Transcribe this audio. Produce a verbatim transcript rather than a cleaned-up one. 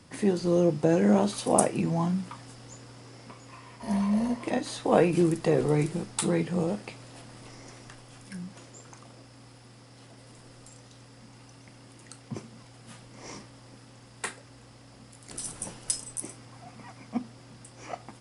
Feels a little better. I'll swat you one. Okay, I swat you with that right hook. Right hook.